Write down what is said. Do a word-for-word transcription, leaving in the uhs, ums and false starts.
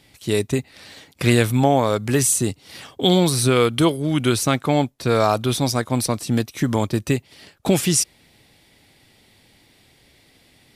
qui a été grièvement blessé. onze deux roues de cinquante à deux cent cinquante centimètres cubes ont été confisquées.